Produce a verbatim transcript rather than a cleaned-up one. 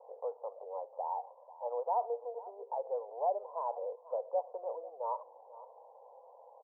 or something like that. And without missing a beat, I just let him have it, but definitely not